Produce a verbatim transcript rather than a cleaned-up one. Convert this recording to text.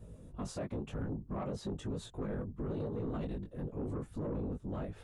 A second turn brought us into a square brilliantly lighted and overflowing with life.